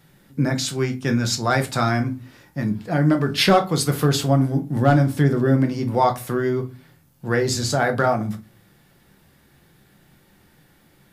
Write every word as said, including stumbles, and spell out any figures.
next week in this lifetime. And I remember Chuck was the first one running through the room, and he'd walk through, raise his eyebrow, and